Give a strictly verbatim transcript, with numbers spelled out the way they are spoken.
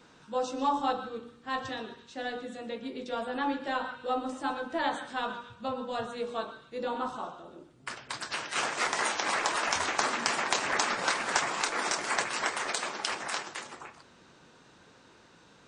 با شما خواهد بود، هرچند شرایط زندگی اجازه نمیده و مصممتر از قبل به مبارزه خود ادامه خواهد داد.